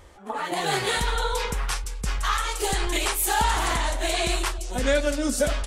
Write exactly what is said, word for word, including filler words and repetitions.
I never knew I could be so happy. I never knew so.